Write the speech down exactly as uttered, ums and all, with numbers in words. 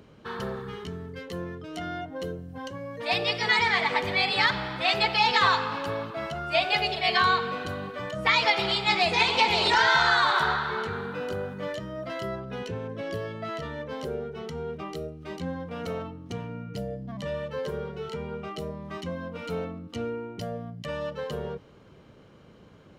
全力まるまる始めるよ。全力笑顔、全力決め顔、最後にみんなで選挙に行こ